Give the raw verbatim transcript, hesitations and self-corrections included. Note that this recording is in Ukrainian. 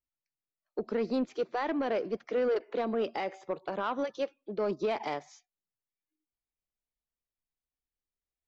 Українські фермери відкрили прямий експорт равликів до ЄС.